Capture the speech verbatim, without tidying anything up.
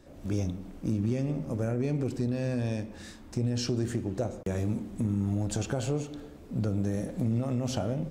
bien. Y bien, operar bien, pues tiene, tiene su dificultad. Hay muchos casos donde no, no saben.